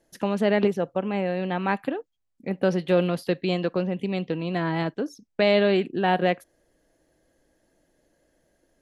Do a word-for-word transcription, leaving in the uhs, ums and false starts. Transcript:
cómo se realizó por medio de una macro. Entonces yo no estoy pidiendo consentimiento ni nada de datos, pero y la reacción